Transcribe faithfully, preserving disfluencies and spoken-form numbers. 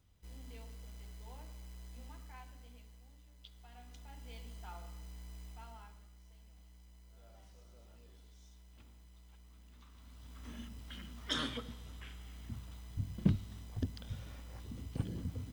um Deus protetor e uma casa de refúgio para nos fazer salvos. Palavra do Senhor. Graças a Deus.